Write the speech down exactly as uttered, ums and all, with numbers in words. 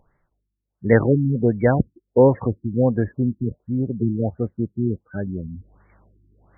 Les romans de Gap offrent souvent des signes sûrs de la société australienne.